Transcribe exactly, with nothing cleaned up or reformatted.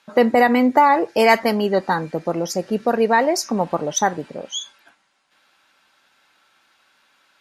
Temperamental, era temido tanto por los equipos rivales como por los árbitros.